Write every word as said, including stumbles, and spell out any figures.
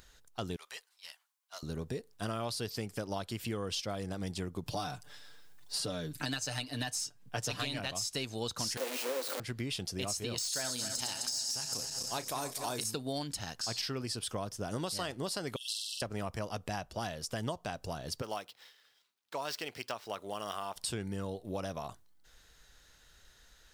A little bit, yeah. A little bit. And I also think that, like, if you're Australian, that means you're a good player. So and that's a hang and that's that's again a hangover. That's Steve Waugh's contribution contribution to the it's I P L. It's the Australian tax. Exactly. I, I, I, it's the Warren tax. I truly subscribe to that. And I'm not yeah. saying I'm not saying the guys up in the I P L are bad players. They're not bad players, but like guys getting picked up for like one and a half, two mil, whatever.